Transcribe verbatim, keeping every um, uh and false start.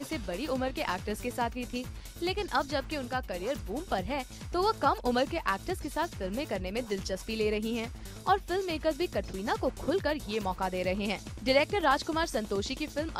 से बड़ी उम्र के एक्टर्स के साथ भी थी, लेकिन अब जबकि उनका करियर बूम पर है तो वो कम उम्र के एक्टर्स के साथ फिल्में करने में दिलचस्पी ले रही हैं और फिल्म मेकर्स भी कटरीना को खुलकर ये मौका दे रहे हैं। डायरेक्टर राजकुमार संतोषी की फिल्म